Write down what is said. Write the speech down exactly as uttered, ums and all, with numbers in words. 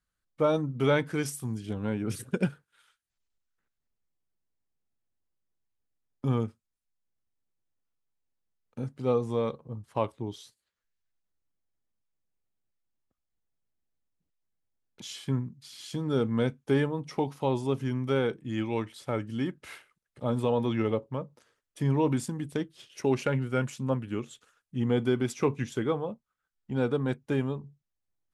Ben Bryan Cranston diyeceğim ya. Evet, evet, biraz daha farklı olsun. Şimdi, şimdi Matt Damon çok fazla filmde iyi rol sergileyip aynı zamanda da yönetmen. Tim Robbins'in bir tek Shawshank Redemption'dan biliyoruz. IMDb'si çok yüksek ama yine de Matt Damon